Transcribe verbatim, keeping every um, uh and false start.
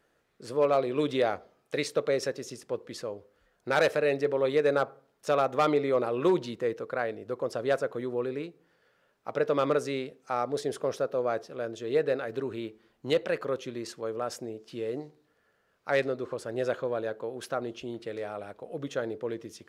zvolali ľudia tristopäťdesiat tisíc podpisov. Na referende bolo jeden celá dva milióna ľudí tejto krajiny, dokonca viac ako ju volili. A preto ma mrzí a musím skonštatovať len, že jeden aj druhý neprekročili svoj vlastný tieň a jednoducho sa nezachovali ako ústavní činitelia, ale ako obyčajní politici,